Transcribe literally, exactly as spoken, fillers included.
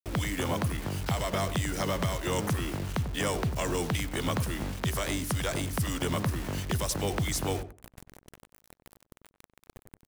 We them my crew. How about you? How about your crew? Yo, I roll deep in my crew. If I eat food, I eat food in my crew. If I smoke, we smoke.